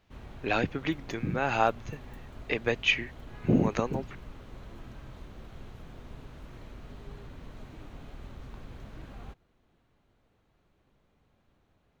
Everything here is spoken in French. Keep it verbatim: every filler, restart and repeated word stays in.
La république de Mahabd est battue moins d'un an plus tard.